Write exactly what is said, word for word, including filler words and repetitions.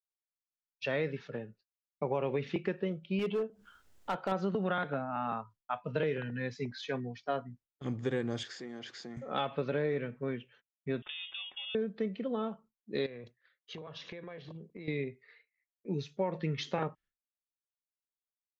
já é diferente. Agora o Benfica tem que ir à casa do Braga, à, à Pedreira, não é assim que se chama o estádio? À Pedreira, acho que sim, acho que sim. À Pedreira, pois. Eu tenho que ir lá. É, que eu acho que é mais... É, o Sporting está